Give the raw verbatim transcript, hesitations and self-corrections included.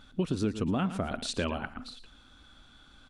What is there to laugh at? Stella asked.